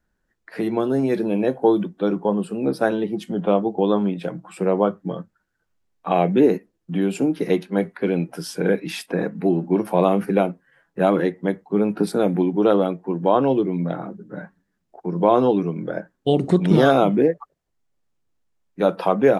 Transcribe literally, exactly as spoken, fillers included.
Kıymanın yerine ne koydukları konusunda seninle hiç mutabık olamayacağım. Kusura bakma. Abi diyorsun ki ekmek kırıntısı işte bulgur falan filan. Ya ekmek kırıntısına bulgura ben kurban olurum be abi be. Kurban olurum be. Korkutma Niye abi. abi? Ya tabii